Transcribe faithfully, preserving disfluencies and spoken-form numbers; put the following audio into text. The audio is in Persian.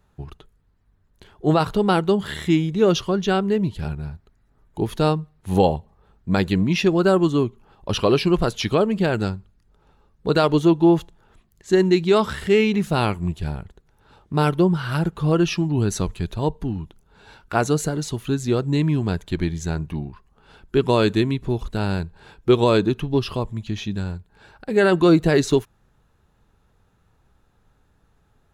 برد. اون وقتا مردم خیلی آشغال جمع نمی کردن. گفتم وا، مگه میشه مادر بزرگ؟ آشغالاشون رو پس چیکار میکردن؟ مادر بزرگ گفت زندگی ها خیلی فرق میکرد. مردم هر کارشون رو حساب کتاب بود. غذا سر سفره زیاد نمی اومد که بریزن دور. به قاعده میپختن، به قاعده تو بشقاب میکشیدن. اگرم گاهی تای سفره